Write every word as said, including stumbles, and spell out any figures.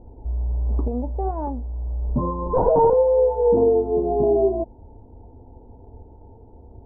Sing a song.